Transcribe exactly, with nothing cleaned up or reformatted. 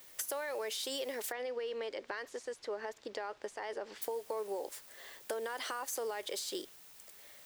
Story where she, in her friendly way, made advances to a husky dog the size of a full-grown wolf, though not half so large as she.